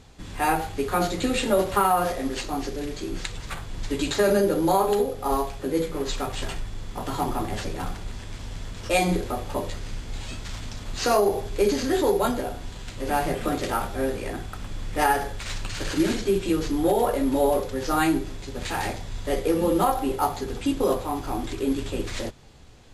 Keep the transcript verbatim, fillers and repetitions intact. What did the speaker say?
have the constitutional powers and responsibilities to determine the model of political structure of the Hong Kong S A R. End of quote. So it is little wonder, as I had pointed out earlier, that the community feels more and more resigned to the fact that it will not be up to the people of Hong Kong to indicate that